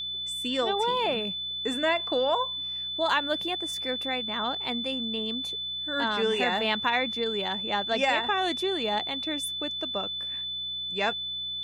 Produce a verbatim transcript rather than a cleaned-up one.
SEAL no team. Way. Isn't that cool? Well, I'm looking at the script right now, and they named her um, Julia. Her vampire Julia. Yeah, like yeah. Vampire Julia enters with the book. Yep.